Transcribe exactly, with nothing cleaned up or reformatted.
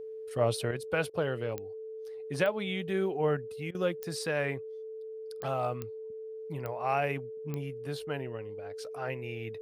Froster, it's best player available. Is that what you do, or do you like to say, um, you know, I need this many running backs. I need